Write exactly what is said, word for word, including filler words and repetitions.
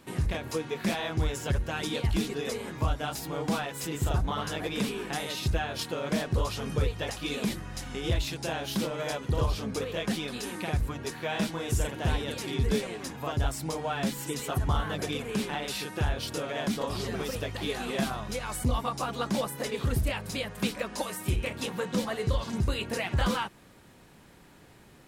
Как выдыхаем изо рта едкий дым. Вода смывается из обмана грим. А я считаю, что рэп должен быть таким. И я считаю, что рэп должен быть таким. Как выдыхаем изо рта едкий дым. Вода смывается из обмана грим. А я считаю, что рэп должен быть таким. Я снова под лакостами, хрустят ветви как кости. Каким вы думали должен быть рэп? Да ладно.